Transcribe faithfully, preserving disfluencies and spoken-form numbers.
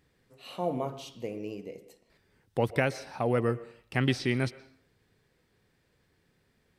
how much they need it. Podcasts, however, can be seen as